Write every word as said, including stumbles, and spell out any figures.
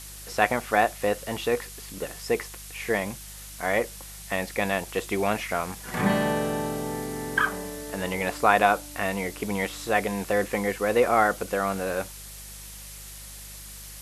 second fret, fifth and sixth, the sixth string, alright, and it's gonna just do one strum, and then you're gonna slide up, and you're keeping your second and third fingers where they are, but they're on the